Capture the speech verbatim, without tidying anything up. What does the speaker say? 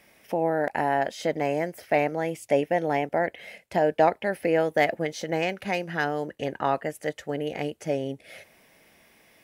For uh, Shanann's family, Stephen Lambert told Doctor Phil that when Shanann came home in August of twenty eighteen,